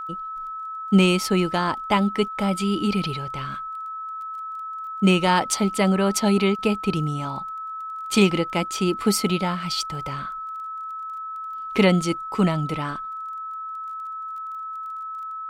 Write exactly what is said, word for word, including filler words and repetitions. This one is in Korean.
내 소유가 땅끝까지 이르리로다. 내가 철장으로 저희를 깨뜨리며 질그릇같이 부수리라 하시도다. 그런즉 군왕들아,